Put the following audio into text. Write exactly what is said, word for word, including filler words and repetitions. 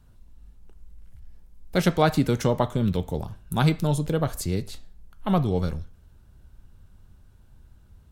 Takže platí to, čo opakujem dokola. Na hypnózu treba chcieť a mať dôveru.